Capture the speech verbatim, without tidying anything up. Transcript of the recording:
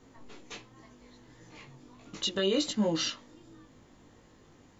у тебя есть муж?